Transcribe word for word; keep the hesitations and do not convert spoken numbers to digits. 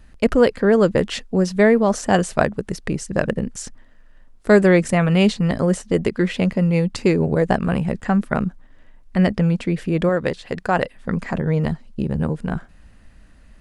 Ippolit Kirillovich was very well satisfied with this piece of evidence. Further examination elicited that Grushenka knew, too, where that money had come from, and that Dmitry Fyodorovich had got it from Katerina Ivanovna.